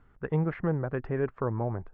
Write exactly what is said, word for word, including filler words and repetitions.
The Englishman meditated for a moment.